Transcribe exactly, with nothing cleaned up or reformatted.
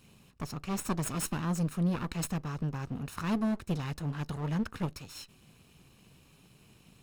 Das Orchester des S W R Sinfonieorchester Baden-Baden und Freiburg, die Leitung hat Roland Kluttig.